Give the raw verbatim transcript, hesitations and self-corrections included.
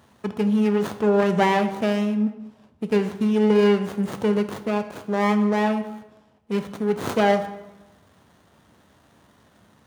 But can he restore thy fame, because he lives and still expects long life, if to itself